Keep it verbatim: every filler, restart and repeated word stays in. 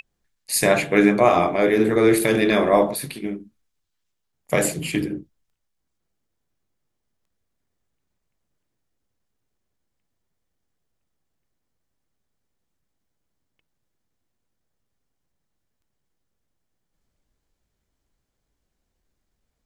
Você acha, por exemplo, ah, a maioria dos jogadores está ali na Europa, isso aqui não faz sentido.